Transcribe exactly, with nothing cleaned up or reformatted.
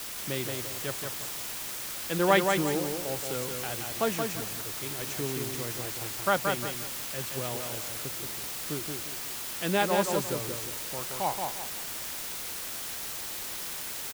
made a difference. And the right, and the right tool, tool also added pleasure to cooking. I truly enjoyed my time prepping as well as cooking food. And that, and that also goes for cost.